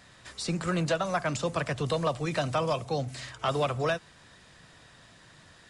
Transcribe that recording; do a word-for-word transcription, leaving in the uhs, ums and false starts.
Sincronitzaran la cançó perquè tothom la pugui cantar al balcó. Eduard Bolet